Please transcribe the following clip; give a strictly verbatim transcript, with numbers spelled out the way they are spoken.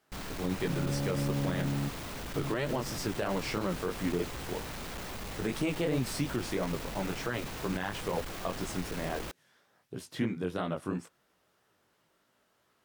with Lincoln to discuss the plan. But Grant wants to sit down with Sherman for a few days before. But they can't get any secrecy on the on the train from Nashville up to Cincinnati. There's too there's not enough room for